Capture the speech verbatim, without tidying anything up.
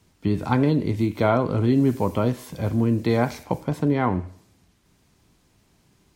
Bydd angen iddi gael yr un wybodaeth er mwyn deall popeth yn iawn.